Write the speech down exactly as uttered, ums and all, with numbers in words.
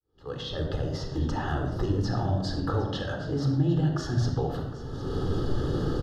to a showcase into how theatre, arts and culture is made accessible for